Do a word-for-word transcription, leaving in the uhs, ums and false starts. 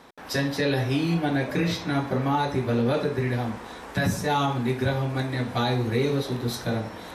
चंचल ही मन कृष्ण प्रमाथि बलवत दृढ़म तस्याम निग्रह मन्य वायु रेव सुदुष्करम।